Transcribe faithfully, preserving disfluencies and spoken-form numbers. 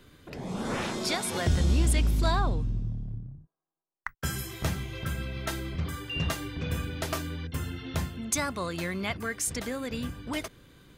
Just let the music flow. Double your network stability with